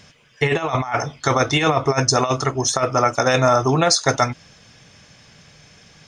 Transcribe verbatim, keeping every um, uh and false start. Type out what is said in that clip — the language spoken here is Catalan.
Era la mar, que batia la platja a l'altre costat de la cadena de dunes que tancava.